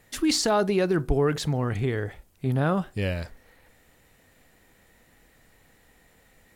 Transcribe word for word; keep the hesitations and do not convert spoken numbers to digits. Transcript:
We saw the other Borgs more here, you know? Yeah.